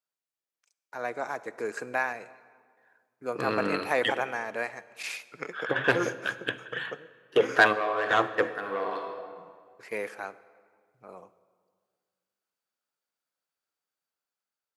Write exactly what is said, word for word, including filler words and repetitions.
อะไรก็อาจจะเกิดขึ้นได้รวมทั้งประเทศไทยพัฒนาด้วยฮะเก็บตังค์รอเลยครับเก็บตังค์รอโอเคครับ